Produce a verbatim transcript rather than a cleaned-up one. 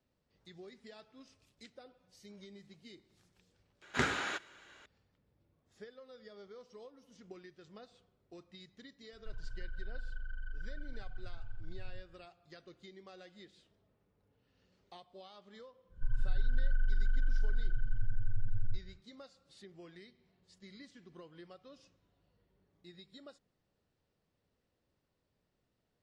Η βοήθειά τους ήταν συγκινητική. Θέλω να διαβεβαιώσω όλους τους συμπολίτες μας ότι η τρίτη έδρα της Κέρκυρας δεν είναι απλά μια έδρα για το κίνημα αλλαγής. Από αύριο θα είναι η δική τους φωνή, η δική μας συμβολή στη λύση του προβλήματος, η δική μας